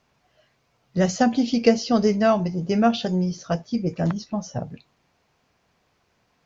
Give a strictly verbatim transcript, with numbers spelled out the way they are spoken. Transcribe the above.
La simplification des normes et des démarches administratives est indispensable.